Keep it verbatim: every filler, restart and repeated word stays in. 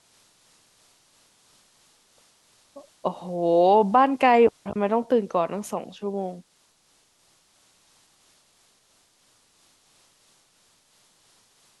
โอ้โหบ้านไกลอยู่ทำไมต้องตื่นก่อนตั้งสองชั่วโมง